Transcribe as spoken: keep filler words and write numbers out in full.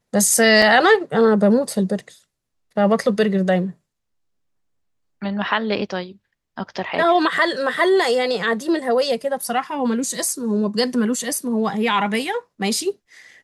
بس آه، انا انا بموت في البرجر، فبطلب برجر دايما. من محل ايه طيب؟ اكتر لا حاجة. هو محل محل يعني عديم الهوية كده بصراحة، هو ملوش اسم، هو بجد ملوش اسم، هو هي عربية ماشي.